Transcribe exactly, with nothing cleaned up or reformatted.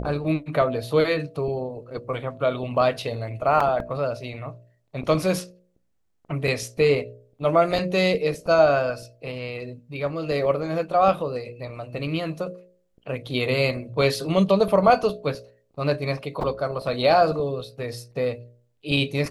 algún cable suelto, eh, por ejemplo, algún bache en la entrada, cosas así, ¿no? Entonces, de este, normalmente estas, eh, digamos, de órdenes de trabajo, de, de mantenimiento, requieren, pues, un montón de formatos, pues, donde tienes que colocar los hallazgos, de este, y tienes